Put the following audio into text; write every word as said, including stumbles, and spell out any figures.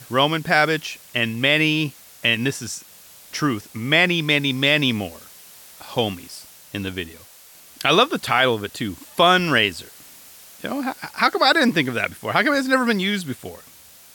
Roman Pabich, and many, and this is truth, many, many, many more homies in the video. I love the title of it too, Funraiser. You know, how, how come I didn't think of that before? How come it's never been used before?